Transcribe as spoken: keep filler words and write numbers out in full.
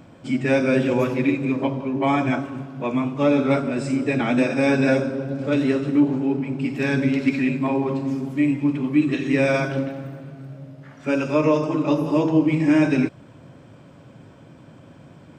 كتاب جواهر القرآن، ومن طلب مزيدا على هذا فليطلبه من كتاب ذكر الموت من كتب الإحياء، فالغرض الأظهر من هذا